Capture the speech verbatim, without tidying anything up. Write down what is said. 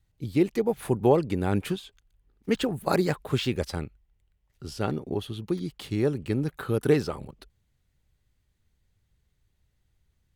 ییٚلہ تہ بہٕ فٹ بال گنٛدان چھس مےٚ چھےٚ واریاہ خوشی گژھان۔ زن اوسُس بہٕ یہ کھیل گنٛدنہٕ خٲطرے زامُت۔